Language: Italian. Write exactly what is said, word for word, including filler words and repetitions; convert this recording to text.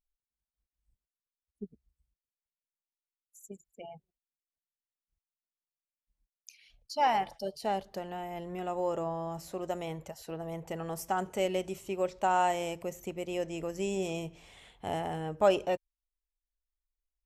Sì, sì, sì. Certo, certo, è il è il mio lavoro, assolutamente, assolutamente, nonostante le difficoltà e questi periodi così, eh, poi